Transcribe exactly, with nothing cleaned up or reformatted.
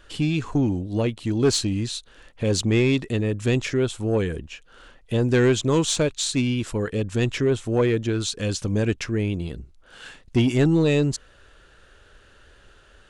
he who, like Ulysses, has made an adventurous voyage, and there is no such sea for adventurous voyages as the Mediterranean. The inland